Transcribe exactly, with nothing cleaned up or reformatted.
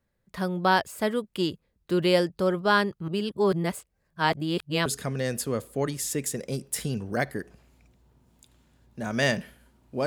ꯊꯪꯕ ꯁꯔꯨꯛꯀꯤ ꯇꯨꯔꯦꯜ ꯇꯣꯔꯕꯥꯟ ꯋꯤꯜꯀꯣꯅꯁ coming into a forty-six and eighteen record. Now, man,